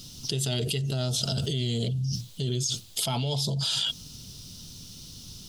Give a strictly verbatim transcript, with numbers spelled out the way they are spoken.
de saber que estás, eh, eres famoso.